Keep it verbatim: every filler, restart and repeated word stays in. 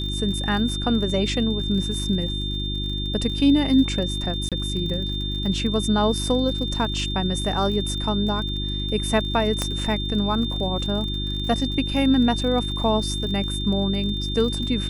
since Anne's conversation with Missus Smith, but a keener interest had succeeded, and she was now so little touched by Mister Elliot's conduct, except by its effect in one quarter, that it became a matter of course the next morning still to defer